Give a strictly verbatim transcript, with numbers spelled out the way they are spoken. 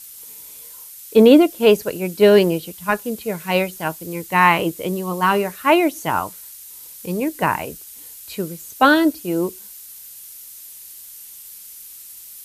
In either case, what you're doing is you're talking to your higher self and your guides, and you allow your higher self and your guides to respond to you